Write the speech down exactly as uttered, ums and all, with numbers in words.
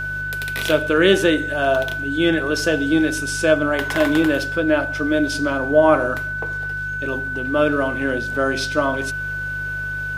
So if there is a, uh, a unit, let's say the unit's a seven or eight ton unit that's putting out a tremendous amount of water, it'll, the motor on here is very strong. It's